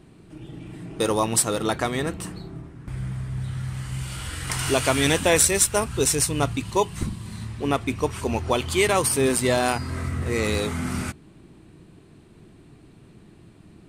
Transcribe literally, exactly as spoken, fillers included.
Pero vamos a ver la camioneta. La camioneta es esta, pues es una pick-up, una pick-up como cualquiera. Ustedes ya eh,